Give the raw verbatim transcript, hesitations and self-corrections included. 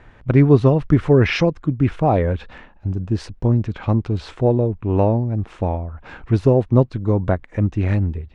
But he was off before a shot could be fired, and the disappointed hunters followed long and far, resolved not to go back empty-handed.